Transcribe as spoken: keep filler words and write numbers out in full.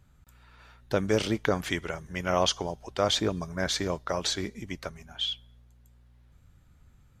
També és rica en fibra, minerals com el potassi, el magnesi, el calci i vitamines.